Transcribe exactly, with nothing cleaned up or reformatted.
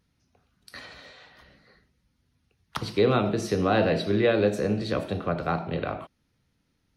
Ich gehe mal ein bisschen weiter. Ich will ja letztendlich auf den Quadratmeter kommen.